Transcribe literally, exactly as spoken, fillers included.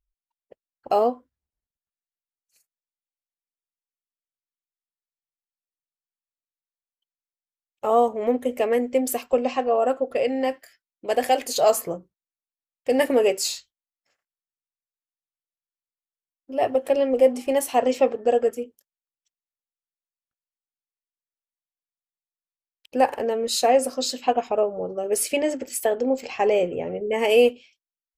آه. آه، وممكن كمان تمسح كل حاجة وراك وكأنك ما دخلتش أصلا، كأنك ما جيتش. لا بتكلم بجد، في ناس حريفة بالدرجة دي. لا انا مش عايزة اخش في حاجة حرام والله، بس في ناس بتستخدمه في الحلال، يعني انها ايه،